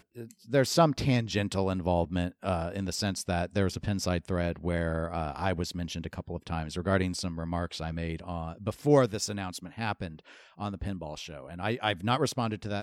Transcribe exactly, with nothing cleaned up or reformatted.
there's some tangential involvement uh, in the sense that there was a Pinside thread where uh, I was mentioned a couple of times regarding some remarks I made on, before this announcement happened on the Pinball Show. And I, I've not responded to that